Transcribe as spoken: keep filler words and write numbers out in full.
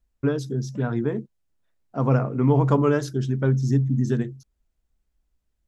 ce qui arrivait. Ah voilà, le mot rocambolesque, je ne l'ai pas utilisé depuis des années.